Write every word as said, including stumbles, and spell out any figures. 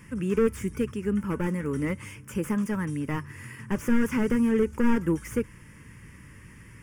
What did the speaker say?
미래주택기금 법안을 오늘 재상정합니다. 앞서 자유당 연립과 녹색